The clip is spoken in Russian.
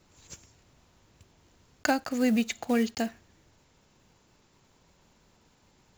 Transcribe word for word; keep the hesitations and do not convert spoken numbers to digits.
как выбить кольта